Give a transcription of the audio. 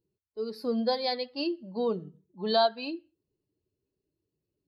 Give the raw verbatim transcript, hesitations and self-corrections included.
तो सुंदर यानी कि गुण, गुलाबी